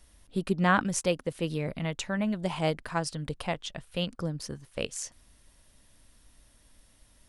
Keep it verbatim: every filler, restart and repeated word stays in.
He could not mistake the figure, and a turning of the head caused him to catch a faint glimpse of the face.